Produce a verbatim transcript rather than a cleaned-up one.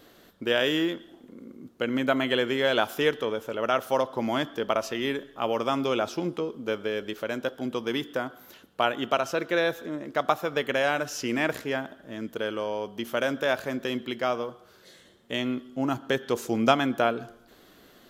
De ahí, permítame que les diga el acierto de celebrar foros como este para seguir abordando el asunto desde diferentes puntos de vista para, y para ser capaces de crear sinergia entre los diferentes agentes implicados en un aspecto fundamental